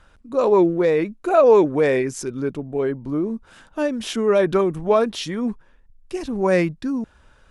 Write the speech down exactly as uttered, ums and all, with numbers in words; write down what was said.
"Go away, go away," said Little Boy Blue. "I'm sure I don't want you. Get away, do."